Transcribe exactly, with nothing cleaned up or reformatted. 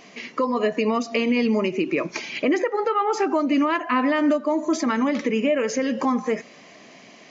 como decimos en el municipio. En este punto vamos a continuar hablando con José Manuel Triguero, es el concejal